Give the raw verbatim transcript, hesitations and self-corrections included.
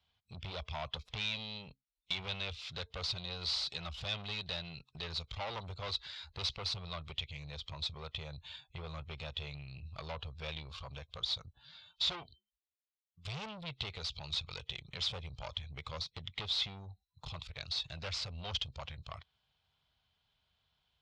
be a part of team. Even if that person is in a family, then there is a problem, because this person will not be taking responsibility and you will not be getting a lot of value from that person. So when we take responsibility, it's very important because it gives you confidence, and that's the most important part.